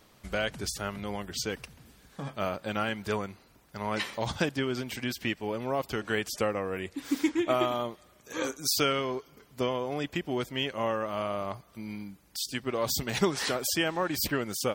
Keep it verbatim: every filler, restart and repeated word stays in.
Back this time, I'm no longer sick. Uh, and I am Dylan. And all I, all I do is introduce people, and we're off to a great start already. um, so the only people with me are uh, stupid, awesome analyst John. See, I'm already screwing this up.